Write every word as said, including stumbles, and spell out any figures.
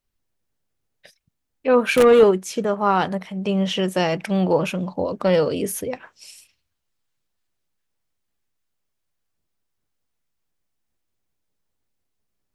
要说有趣的话，那肯定是在中国生活更有意思呀。